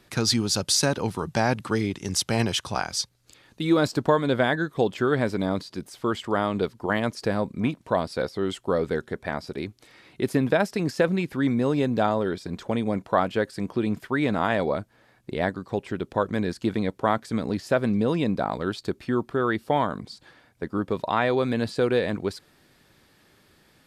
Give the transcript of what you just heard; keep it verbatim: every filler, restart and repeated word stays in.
because he was upset over a bad grade in Spanish class. The U S Department of Agriculture has announced its first round of grants to help meat processors grow their capacity. It's investing seventy-three million dollars in twenty-one projects, including three in Iowa. The Agriculture Department is giving approximately seven million dollars to Pure Prairie Farms, the group of Iowa, Minnesota, and Wisconsin